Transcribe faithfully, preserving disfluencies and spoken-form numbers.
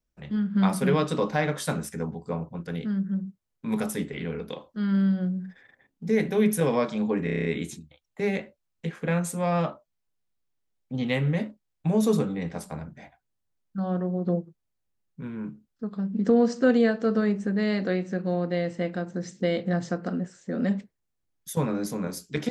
ね。うんうんうん、あ、それはちょっと退学したんですけど、僕はもう本当にムカついていろいろと。うん、で、ドイツはワーキングホリデーいちねんで、で、フランスはにねんめもうそろそろにねん経つかなみたいな。なるほど。うん。そうか、オーストリアとドイツで、ドイツ語で生活していらっしゃったんですよね。そうなんです、そうなんです。で